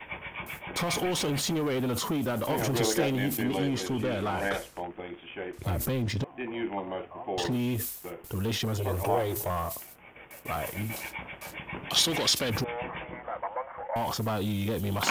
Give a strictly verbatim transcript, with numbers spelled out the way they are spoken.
Tuss also insinuated in a tweet that the option to stay in the E U is still there. Like, like babes, you don't didn't use one much before. Actually, the relationship hasn't been great, but like, I still got spare. Asks about you, you get me? My